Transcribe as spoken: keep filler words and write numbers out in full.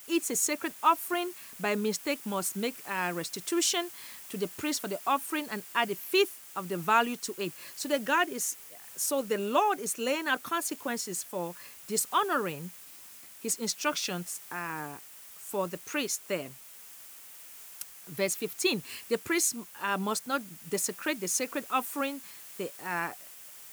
eats a sacred offering, by mistake must make a restitution to the priest for the offering and add a fifth of the value to it. So that God is, so the Lord is laying out consequences for dishonoring his instructions uh, for the priest there. Verse fifteen, the priest uh, must not desecrate the sacred offering. The, uh,